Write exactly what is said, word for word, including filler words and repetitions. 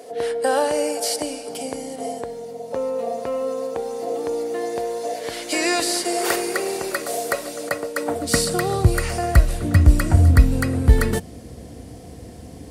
Night sneaking in. You see the song you have for me.